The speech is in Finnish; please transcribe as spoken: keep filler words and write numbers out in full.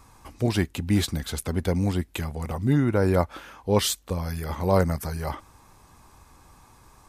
musiikkibisneksestä, miten musiikkia voidaan myydä ja ostaa ja lainata ja